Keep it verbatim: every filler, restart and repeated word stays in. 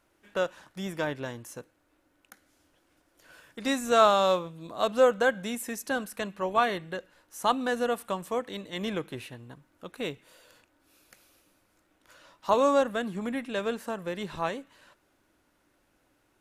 uh, these guidelines. It is uh, observed that these systems can provide some measure of comfort in any location. Okay. However, when humidity levels are very high,